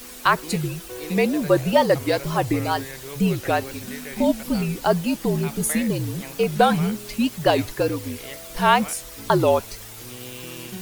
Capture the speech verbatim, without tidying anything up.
Actually ਮੈਨੂੰ ਵਧੀਆ ਲੱਗਿਆ ਤੁਹਾਡੇ ਨਾਲ ਡੀਲ ਕਰਕੇ। ਹੋਪਫੁਲੀ ਅੱਗੇ ਤੋਂ ਵੀ ਤੁਸੀਂ ਮੈਨੂੰ ਇਦਾਂ ਹੀ ਠੀਕ ਗਾਈਡ ਕਰੋਗੇ। Thanks a lot.